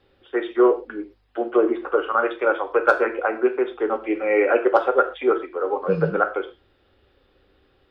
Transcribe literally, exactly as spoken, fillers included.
sé, yo mi punto de vista personal es que las ofertas hay, hay veces que no tiene, hay que pasarlas sí o sí, pero bueno, depende de las personas.